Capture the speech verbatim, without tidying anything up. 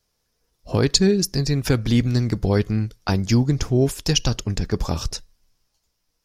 Heute ist in den verbliebenen Gebäuden ein Jugendhof der Stadt untergebracht.